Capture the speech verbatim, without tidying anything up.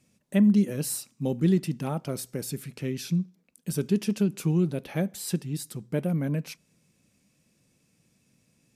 M D S, Mobility Data Specification, is a digital tool that helps cities to better manage